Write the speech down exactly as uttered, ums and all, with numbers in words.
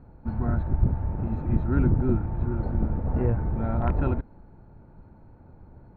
Nebraska. He's he's really good. He's really good. Yeah. Now I tell a